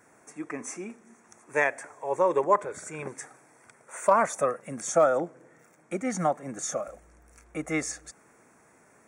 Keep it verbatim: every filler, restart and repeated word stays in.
You can see that although the water seemed faster in the soil, it is not in the soil. It is